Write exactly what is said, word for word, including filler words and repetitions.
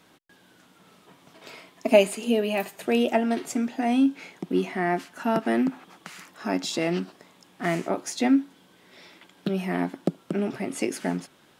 Okay, so here we have three elements in play. We have carbon, hydrogen and oxygen. We have zero point six grams